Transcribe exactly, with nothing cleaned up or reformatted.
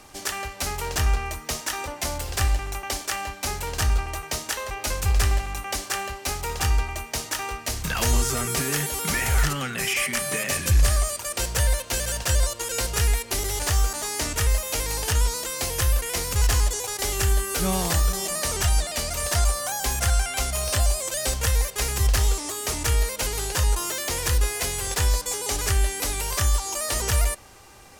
نوازنده مهران شیردل.